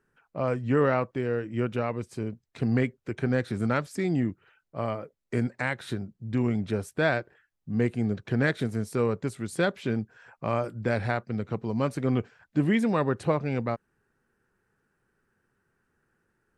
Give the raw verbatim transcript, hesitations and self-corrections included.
uh, you're out there, your job is to can make the connections. And I've seen you uh, in action doing just that, making the connections. And so at this reception uh, that happened a couple of months ago, the reason why we're talking about